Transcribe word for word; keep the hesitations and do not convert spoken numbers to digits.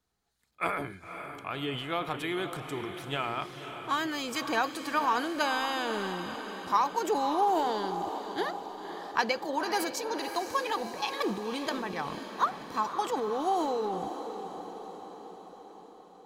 아, 얘기가 갑자기 왜 그쪽으로 튀냐? 아, 나 이제 대학도 들어가는데 바꿔 좀. 응? 아, 내 거 오래돼서 친구들이 똥폰이라고 맨날 노린단 말이야. 어? 바꿔 줘.